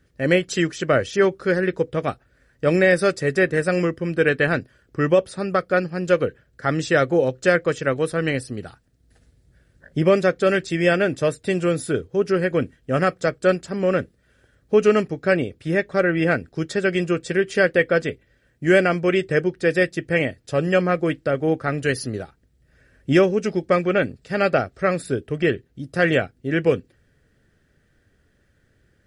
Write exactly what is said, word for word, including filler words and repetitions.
엠에이치 육십알 시호크 헬리콥터가 영내에서 제재 대상 물품들에 대한 불법 선박간 환적을 감시하고 억제할 것이라고 설명했습니다. 이번 작전을 지휘하는 저스틴 존스 호주 해군 연합작전 참모는 호주는 북한이 비핵화를 위한 구체적인 조치를 취할 때까지 유엔 안보리 대북제재 집행에 전념하고 있다고 강조했습니다. 이어 호주 국방부는 캐나다, 프랑스, 독일, 이탈리아, 일본,